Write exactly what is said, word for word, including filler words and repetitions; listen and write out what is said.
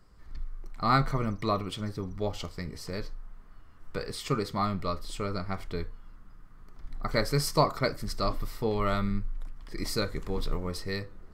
I'm covered in blood, which I need to wash, I think it said. But it's, surely it's my own blood, so surely I don't have to. Okay, so let's start collecting stuff before um, these circuit boards are always here.